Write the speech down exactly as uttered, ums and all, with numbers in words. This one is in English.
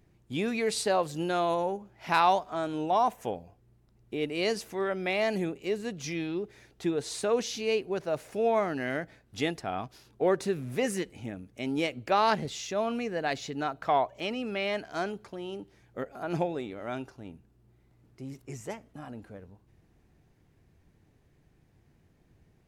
You yourselves know how unlawful it is for a man who is a Jew to associate with a foreigner, Gentile, or to visit him. And yet God has shown me that I should not call any man unclean or unholy or unclean. Do you, is that not incredible?